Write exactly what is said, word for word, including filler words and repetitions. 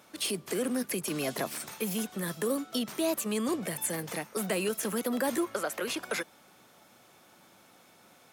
четырнадцать метров. Вид на дом и пять минут до центра. Сдается в этом году. Застройщик Ж.